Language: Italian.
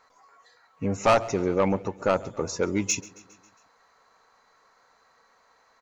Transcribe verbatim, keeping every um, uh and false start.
Infatti avevamo toccato per servirci